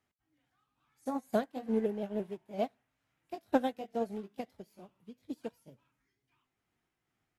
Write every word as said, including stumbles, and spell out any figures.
cent cinq avenue Le Maire-Le Vetter, quatre-vingt-quatorze mille quatre cents Vitry-sur-Seine